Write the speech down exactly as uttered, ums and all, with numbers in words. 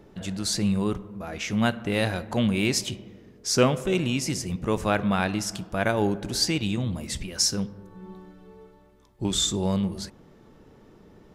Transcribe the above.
do Senhor baixam a terra com este, são felizes em provar males que para outros seriam uma expiação. O sono os